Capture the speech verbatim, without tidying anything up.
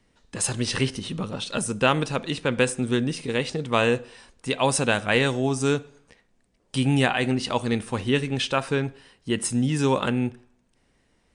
Das hat mich richtig überrascht. Also damit habe ich beim besten Willen nicht gerechnet, weil die Außer der Reihe Rose ging ja eigentlich auch in den vorherigen Staffeln jetzt nie so an